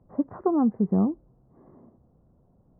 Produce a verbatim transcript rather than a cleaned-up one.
새처럼한 표정.